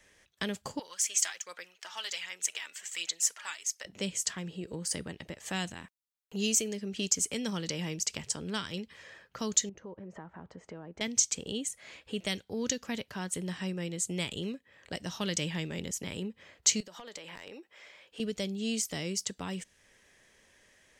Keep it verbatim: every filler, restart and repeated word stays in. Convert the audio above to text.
And of course, he started robbing the holiday homes again for food and supplies, but this time he also went a bit further. Using the computers in the holiday homes to get online, Colton taught himself how to steal identities. He'd then order credit cards in the homeowner's name, like the holiday homeowner's name, to the holiday home. He would then use those to buy